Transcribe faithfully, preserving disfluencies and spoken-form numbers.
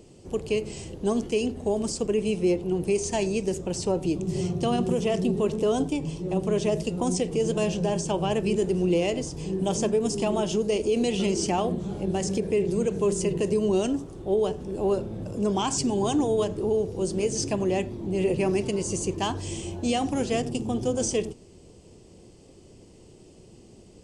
porque não tem como sobreviver, não vê saídas para a sua vida. Então é um projeto importante, é um projeto que com certeza vai ajudar a salvar a vida de mulheres. Nós sabemos que é uma ajuda emergencial, mas que perdura por cerca de um ano, ou, ou no máximo um ano, ou, ou os meses que a mulher realmente necessitar. E é um projeto que com toda certeza